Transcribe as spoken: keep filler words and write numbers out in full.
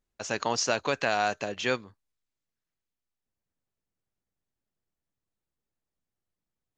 Ça consiste à quoi ta, ta job?